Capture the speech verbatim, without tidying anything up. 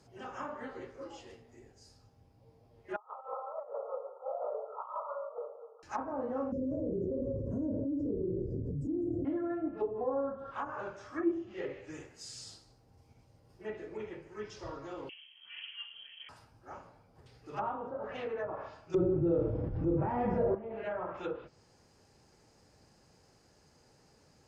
You know, I really appreciate this. You know, I got a young man. Just hearing the word, I appreciate this. Meant that we could reach our goal. Right? The Bibles that were handed out, the, the, the bags that were handed out, the